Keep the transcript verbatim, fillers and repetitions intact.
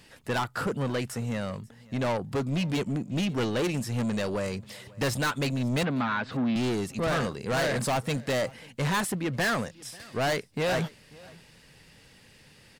that I couldn't relate to him, you know, but me me, me relating to him in that way does not make me minimize who he is eternally, right? right? right. And so I think that it has to be a balance, right? Yeah. Like,